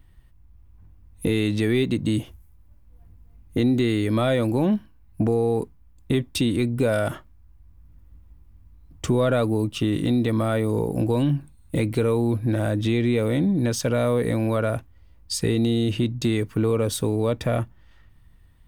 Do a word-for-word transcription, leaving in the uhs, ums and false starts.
e jeweɗiɗi. Innde maayo ngon bo ifti igga tuwaragoke innde maayo ngon e Geraw Najeriya Nasarawa en wara sai ni hidde Flora sowata.